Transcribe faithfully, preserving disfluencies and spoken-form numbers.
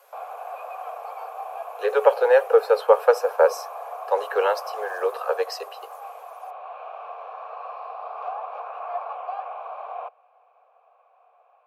Les deux partenaires peuvent s'asseoir face à face, tandis que l'un stimule l'autre avec ses pieds.